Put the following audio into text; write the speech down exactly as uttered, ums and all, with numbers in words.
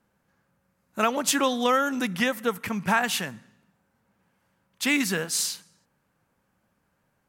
And I want you to learn the gift of compassion. Jesus